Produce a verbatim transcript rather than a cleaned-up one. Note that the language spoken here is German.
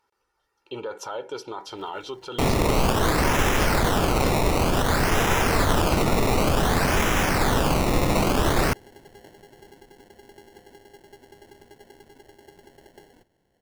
In der Zeit des Nationalsozialismus